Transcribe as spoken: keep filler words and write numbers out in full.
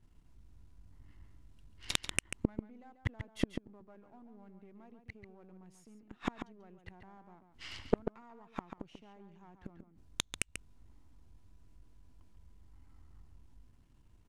Mambila Plateau babal on wonde mari pewol masin ha diwal Taraba ɗon awa hako shayi ha ton.